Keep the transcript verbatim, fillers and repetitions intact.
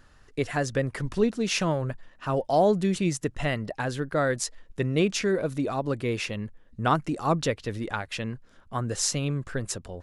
It has been completely shown how all duties depend as regards the nature of the obligation, not the object of the action, on the same principle.